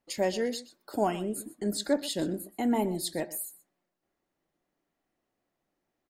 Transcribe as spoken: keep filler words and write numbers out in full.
treasures, coins, inscriptions, and manuscripts.